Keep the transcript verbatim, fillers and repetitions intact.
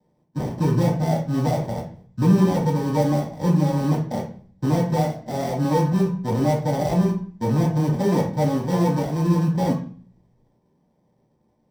استضافة مضافة بالمناسبة إذا ما عدنا من المقطع هناك موجه وهناك رامي وهناك مصور، كان يصور بعملية الإنسان